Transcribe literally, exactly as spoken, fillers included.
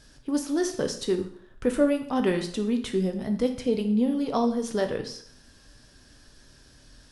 He was listless too, preferring others to read to him and dictating nearly all his letters.